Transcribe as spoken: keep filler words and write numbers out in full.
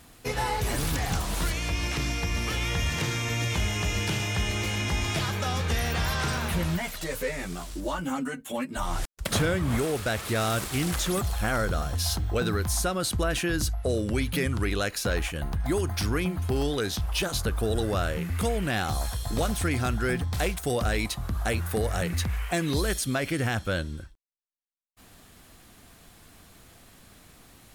Connect F M one hundred point nine. Turn your backyard into a paradise. Whether it's summer splashes or weekend relaxation, your dream pool is just a call away. Call now, one three hundred eight four eight eight four eight, and let's make it happen.